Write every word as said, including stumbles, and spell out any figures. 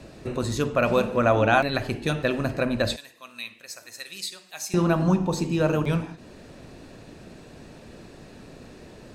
disposición para poder colaborar en la gestión de algunas tramitaciones con empresas de servicio. Ha sido una muy positiva reunión.